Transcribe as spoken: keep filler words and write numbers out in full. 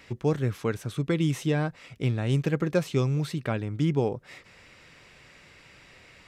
El grupo refuerza su pericia en la interpretación musical en vivo.